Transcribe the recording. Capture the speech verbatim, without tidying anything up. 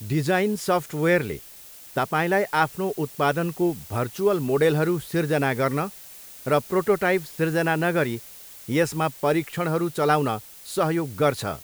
Design सफ्टवेयरले तपाईँलाई आफ्नो उत्पादनको भर्चुअल मोडेलहरू सिर्जना गर्न र प्रोटोटाइप सिर्जना नगरी यसमा परीक्षणहरू चलाउन सहयोग गर्छ।